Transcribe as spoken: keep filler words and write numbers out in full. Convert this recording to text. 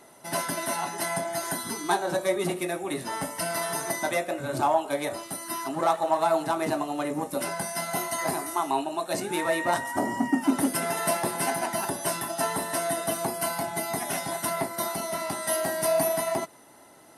Mana sa kayo bisa kinagulis. Tapi akan sa sawang kagir. Mura ko magayong samay sa mga malibutan. Mama, mama kasi iba-iba.